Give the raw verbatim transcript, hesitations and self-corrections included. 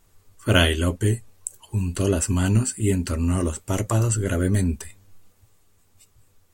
fray Lope juntó las manos y entornó los párpados gravemente: